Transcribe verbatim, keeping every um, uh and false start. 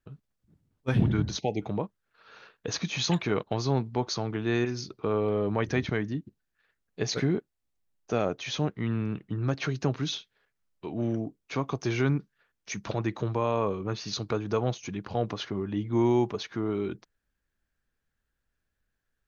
ou Ouais. de, de sport de combat. Est-ce que tu sens que en faisant boxe anglaise, euh, Muay Thai, tu m'avais dit, est-ce Ouais. que t'as, tu sens une, une maturité en plus? Ou, tu vois, quand t'es jeune, tu prends des combats, euh, même s'ils sont perdus d'avance, tu les prends parce que l'ego, parce que